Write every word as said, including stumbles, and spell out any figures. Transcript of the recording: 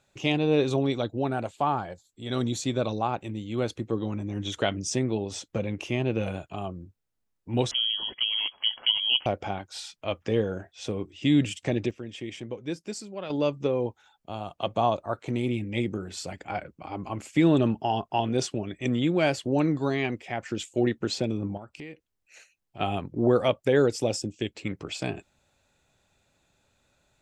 Canada is only like one out of five, you know, and you see that a lot in the U S. People are going in there and just grabbing singles, but in Canada, um, most packs up there. So huge kind of differentiation. But this this is what I love though uh, about our Canadian neighbors. Like I I'm, I'm feeling them on on this one. In the U S, one gram captures forty percent of the market. Um, where up there it's less than fifteen percent.